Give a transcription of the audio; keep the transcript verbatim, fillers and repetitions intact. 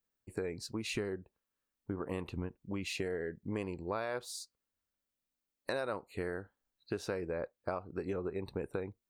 things. We shared, we were intimate. We shared many laughs. And I don't care to say that, uh, that you know, the intimate thing.